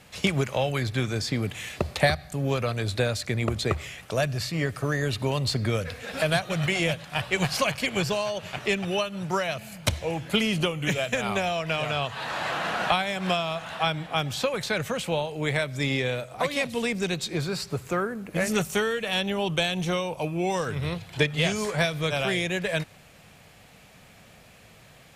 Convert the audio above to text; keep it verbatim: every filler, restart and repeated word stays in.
He would always do this. He would tap the wood on his desk and he would say, "Glad to see your career's going so good." And that would be it. It was like it was all in one breath. Oh, please don't do that now. no, no, yeah. no. I am, uh, I'm, I'm so excited. First of all, we have the, uh, oh, I can't yes. believe that it's, is this the third? This is the third annual Banjo Award mm-hmm. that yes, you have uh, that created. I... and